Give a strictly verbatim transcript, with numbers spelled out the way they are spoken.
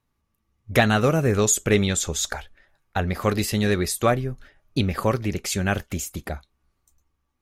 Ganadora de dos premios Óscar, al mejor diseño de vestuario y mejor dirección artística.